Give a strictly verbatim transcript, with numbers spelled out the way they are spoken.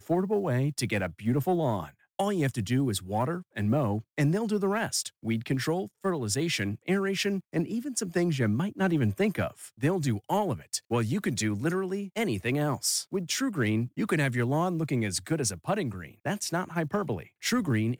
affordable way to get a beautiful lawn. All you have to do is water and mow, and they'll do the rest. Weed control, fertilization, aeration, and even some things you might not even think of. They'll do all of it, while you can do literally anything else. With TruGreen, you can have your lawn looking as good as a putting green. That's not hyperbole. TruGreen